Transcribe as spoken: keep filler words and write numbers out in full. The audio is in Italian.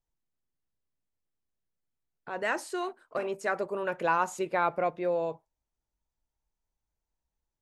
Adesso ho iniziato con una classica proprio